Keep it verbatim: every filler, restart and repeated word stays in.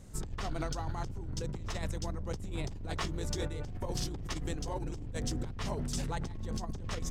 Coming around my crew, looking jazzy, wanna pretend like you Miss Goody. Faux shoot, even Bonu that you got poked. Like at your puncture face,